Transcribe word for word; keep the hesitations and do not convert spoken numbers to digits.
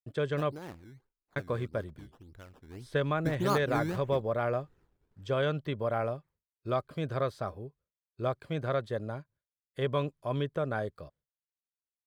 ପାଞ୍ଚ ଜଣ କହିପାରିବି। ସେମାନେ ହେଲେ ରାଘବ ବରାଳ, ଜୟନ୍ତୀ ବରାଳ, ଲକ୍ଷ୍ମୀଧର ସାହୁ, ଲକ୍ଷ୍ମୀଧର ଜେନା ଏବଂ ଅମିତ ନାଏକ।